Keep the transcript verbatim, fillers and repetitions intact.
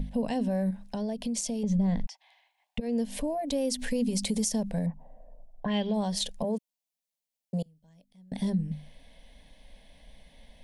However, all I can say is that, during the four days previous to the supper, I lost all me by M M